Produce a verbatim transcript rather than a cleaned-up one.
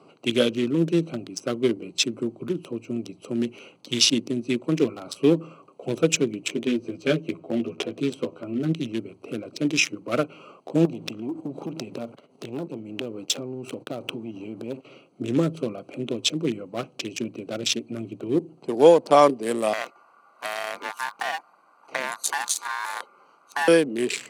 디가디 롱데 칸기 사괴베 칩조 그루 소중기 소미 기시 딘지 공조라소 공사초기 최대 전자기 공도 차대서 강난기 유배 태라 전지 슈바라 공기 딜 우쿠데다 땡아도 민다베 차루소 가토기 유배 미마조라 펜도 전부 여바 제주대 다르시 난기도 그거 탄데라 에 미시